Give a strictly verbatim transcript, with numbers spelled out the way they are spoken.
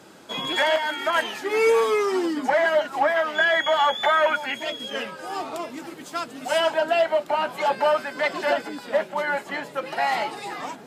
They are not where, where Labour oppose evictions. Where the Labour Party oppose evictions if we refuse to pay.